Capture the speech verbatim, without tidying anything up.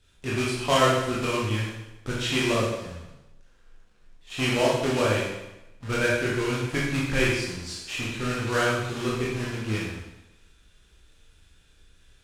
It was hard for Donia, but she loved him. She walked away, but after going fifty paces, she turned round to look at him again.